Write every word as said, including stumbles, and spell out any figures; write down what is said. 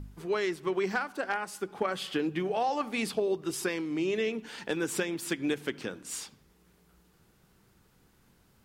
ways, but we have to ask the question, do all of these hold the same meaning and the same significance?